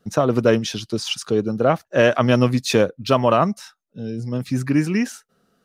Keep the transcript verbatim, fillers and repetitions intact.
ale wydaje mi się, że to jest wszystko jeden draft, a mianowicie Ja Morant z Memphis Grizzlies,